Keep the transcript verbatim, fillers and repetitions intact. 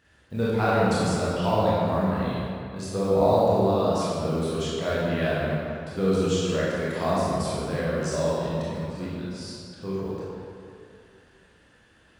and the patterns of this appalling harmony, as though all the laws from those which guide the atom to those which direct the cosmos were there resolved into completeness, totaled.